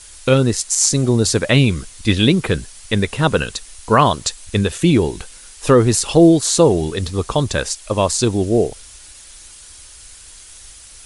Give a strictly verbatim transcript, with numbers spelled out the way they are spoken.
Earnest singleness of aim did Lincoln in the cabinet, Grant in the field, throw his whole soul into the contest of our Civil War.